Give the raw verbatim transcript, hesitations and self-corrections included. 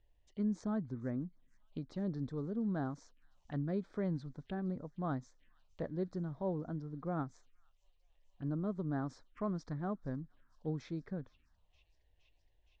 Inside the ring he turned into a little mouse and made friends with the family of mice that lived in a hole under the grass, and the mother mouse promised to help him all she could.